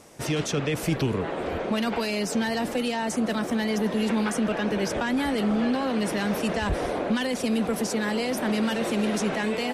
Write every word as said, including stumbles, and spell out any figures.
dieciocho de Fitur. Bueno, pues una de las ferias internacionales de turismo más importantes de España, del mundo, donde se dan cita más de cien mil profesionales, también más de cien mil visitantes.